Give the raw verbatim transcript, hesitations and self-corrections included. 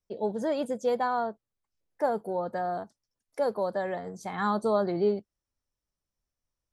我不是一直接到各国的各国的人想要做履历